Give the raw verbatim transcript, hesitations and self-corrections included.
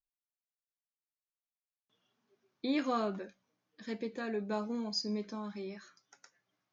Irobe! répéta le baron en se mettant à rire.